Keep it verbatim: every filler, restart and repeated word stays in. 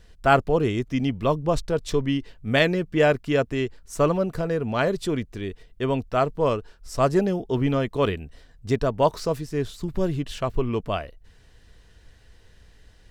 তারপরে তিনি ব্লকবাস্টার ছবি ম্যায়নে প্যার কিয়াতে সলমন খানের মায়ের চরিত্রে এবং তারপর সাজনেও অভিনয় করেন, যেটা বক্স অফিসে সুপারহিট সাফল্য পায়।